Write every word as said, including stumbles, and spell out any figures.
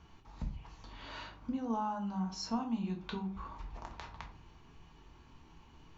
милана с вами ютуб